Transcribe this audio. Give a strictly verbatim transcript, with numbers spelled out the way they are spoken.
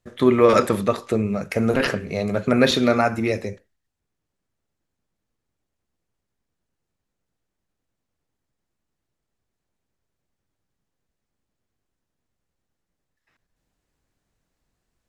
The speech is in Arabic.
طول الوقت في ضغط، كان رخم يعني، ما اتمناش ان انا اعدي بيها تاني.